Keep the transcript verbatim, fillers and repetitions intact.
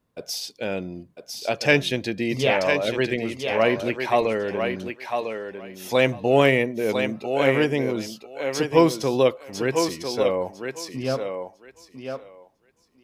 and attention to detail. Yeah, everything was detail. brightly everything colored, was brightly and colored, and flamboyant. And flamboyant. Everything and was everything supposed was to look ritzy. To so look ritzy. Yep. So, yep.